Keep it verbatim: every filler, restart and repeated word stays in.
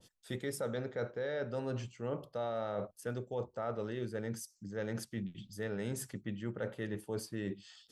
Fiquei sabendo que até Donald Trump está sendo cotado ali, o Zelensky, Zelensky, pedi- Zelensky pediu para que ele fosse